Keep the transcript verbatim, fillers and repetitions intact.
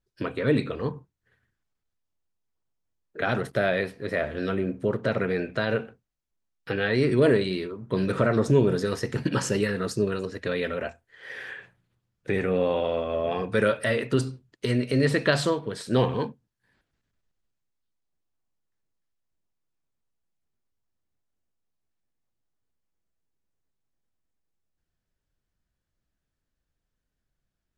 Maquiavélico, ¿no? Claro, está, es, o sea, no le importa reventar a nadie, y bueno, y con mejorar los números, yo no sé qué más allá de los números, no sé qué vaya a lograr. Pero, pero eh, tú, en, en ese caso, pues no, ¿no?